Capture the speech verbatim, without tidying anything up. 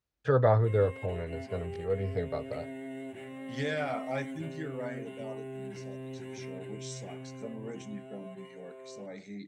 Sure about who their opponent is gonna be. What do you think about that? Yeah, I think you're right about it being Celtics for sure, which sucks because I'm originally from New York, so I hate